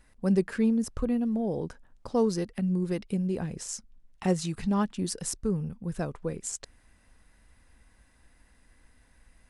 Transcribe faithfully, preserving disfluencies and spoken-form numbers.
When the cream is put in a mold, close it and move it in the ice, as you cannot use a spoon without waste.